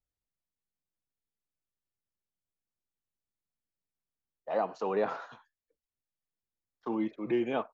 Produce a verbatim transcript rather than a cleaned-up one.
Để đồng xui đi không? Xui xui đi nữa không?